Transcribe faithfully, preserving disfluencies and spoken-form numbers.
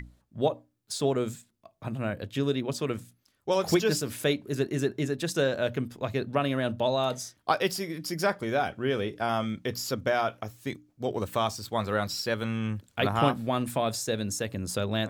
what sort of, I don't know, agility, what sort of well, it's quickness just, of feet? Is it is it is it just a, a like a running around bollards? Uh, it's it's exactly that, really. Um, it's about, I think, what were the fastest ones? Around seven and a half? eight point one five seven seconds. So Lance